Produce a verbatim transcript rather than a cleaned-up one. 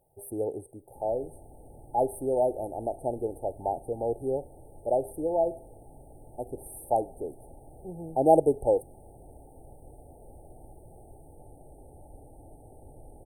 I feel is because I feel like, and I'm not trying to get into like macho mode here, but I feel like I could fight Jake. Mm-hmm. I'm not a big person.